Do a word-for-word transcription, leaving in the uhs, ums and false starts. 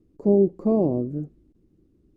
konkav,